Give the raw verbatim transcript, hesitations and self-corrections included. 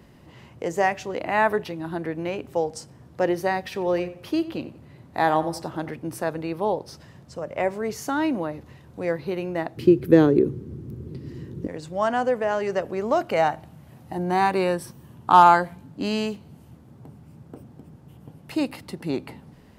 is actually averaging one hundred eight volts, but is actually peaking at almost one hundred seventy volts. So at every sine wave, we are hitting that peak value. There's one other value that we look at, and that is our E peak to peak.